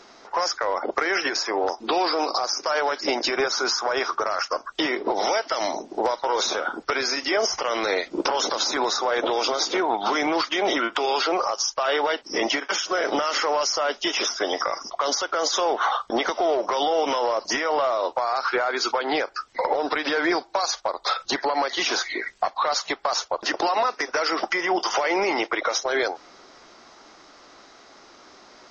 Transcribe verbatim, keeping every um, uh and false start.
Ласково, прежде всего, должен отстаивать интересы своих граждан. И в этом вопросе президент страны просто в силу своей должности вынужден и должен отстаивать интересы нашего соотечественника. В конце концов, никакого уголовного дела по Ахре Авизба нет. Он предъявил паспорт дипломатический, абхазский паспорт. Дипломаты даже в период войны неприкосновенны.